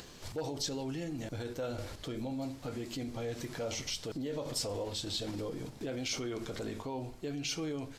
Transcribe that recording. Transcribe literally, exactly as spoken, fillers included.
Богоўцалаўленне – гэта той момант, па якім паэты кажуць, што неба пацалавалася з зямлёю. Я віншую каталікоў, я віншую